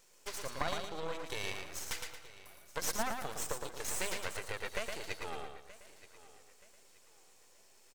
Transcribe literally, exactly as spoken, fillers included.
Here's the mind-blowing gaze. The smartphones still look the same as they did a decade ago.